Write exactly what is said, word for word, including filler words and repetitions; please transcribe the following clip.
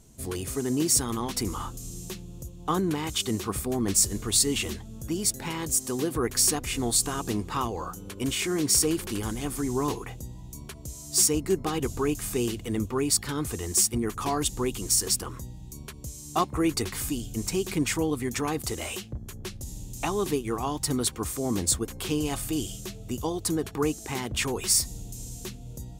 For the Nissan Altima. Unmatched in performance and precision, these pads deliver exceptional stopping power, ensuring safety on every road. Say goodbye to brake fade and embrace confidence in your car's braking system. Upgrade to C F I and take control of your drive today. Elevate your Altima's performance with K F E, the ultimate brake pad choice.